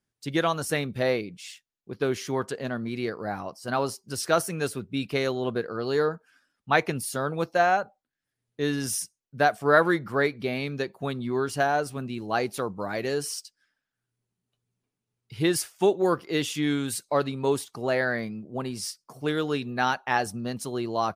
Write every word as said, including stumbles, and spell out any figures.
to get on the same page with those short to intermediate routes. And I was discussing this with B K a little bit earlier. My concern with that is that for every great game that Quinn Ewers has when the lights are brightest, his footwork issues are the most glaring when he's clearly not as mentally locked